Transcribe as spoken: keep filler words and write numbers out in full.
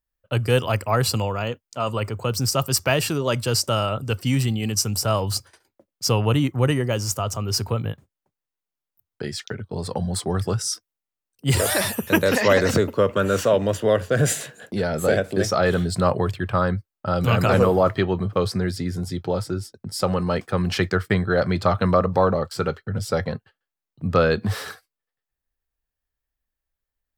a good like arsenal, right, of like equips and stuff, especially like just uh, the fusion units themselves. So what do you what are your guys' thoughts on this equipment? Base critical is almost worthless. Yeah, and that's why this equipment is almost worthless. Yeah, like this item is not worth your time. Um, okay. I know a lot of people have been posting their Z's and Z pluses. And someone might come and shake their finger at me talking about a Bardock setup here in a second, but